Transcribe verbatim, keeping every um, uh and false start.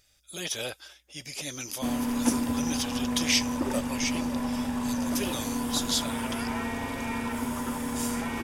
Later, he became involved with limited edition publishing and the Villon Society.